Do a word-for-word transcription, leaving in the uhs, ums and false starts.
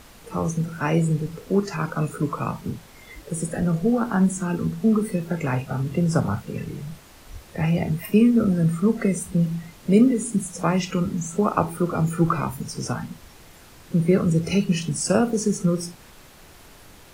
tausend Reisende pro Tag am Flughafen. Das ist eine hohe Anzahl und ungefähr vergleichbar mit den Sommerferien. Daher empfehlen wir unseren Fluggästen, mindestens zwei Stunden vor Abflug am Flughafen zu sein. Und wer unsere technischen Services nutzt,